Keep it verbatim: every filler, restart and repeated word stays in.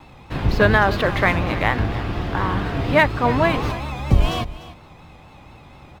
So now I start training again. Uh, yeah, can't wait.